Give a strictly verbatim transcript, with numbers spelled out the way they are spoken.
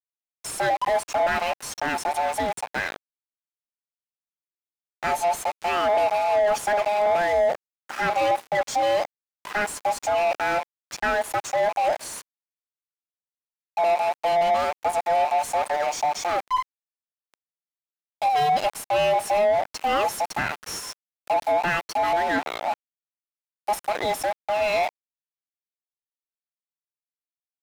Some post-traumatic stress is easy to find. As you sit there reading your summoning word, have the unfortunate past history of child sexual abuse. May have been in a physically abusive relationship. Even experiencing terrorist attacks, thinking back to nine eleven. This could be so clear.